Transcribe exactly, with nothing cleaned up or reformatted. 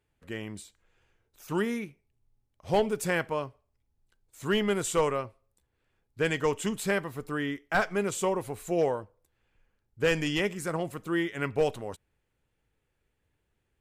games. Three home to Tampa, three Minnesota. Then they go to Tampa for three, at Minnesota for four. Then the Yankees at home for three, and then Baltimore.